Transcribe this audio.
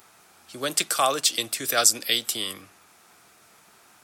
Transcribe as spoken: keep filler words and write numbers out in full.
He went to college in two thousand eighteen.